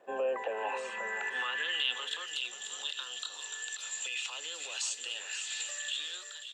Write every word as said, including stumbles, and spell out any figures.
Mother never forgave my uncle. My father was there.